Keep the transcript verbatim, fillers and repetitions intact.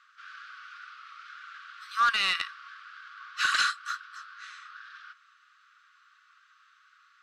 あれ